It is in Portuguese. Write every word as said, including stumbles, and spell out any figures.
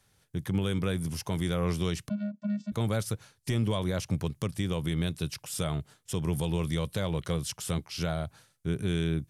que me lembrei de vos convidar aos dois para a conversa, tendo aliás como ponto de partida, obviamente, a discussão sobre o valor de Otelo, aquela discussão que já,